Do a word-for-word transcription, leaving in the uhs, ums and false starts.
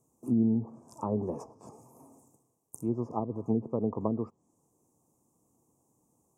ihn einlässt. Jesus arbeitet nicht bei den Kommandos.